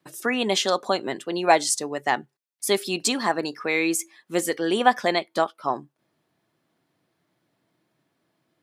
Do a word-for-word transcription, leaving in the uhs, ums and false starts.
a free initial appointment when you register with them. So if you do have any queries, visit leva clinic dot com.